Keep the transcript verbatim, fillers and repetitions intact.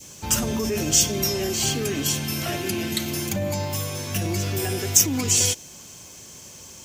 천구백이십육 년 시월 이십팔 일 경상남도 충무시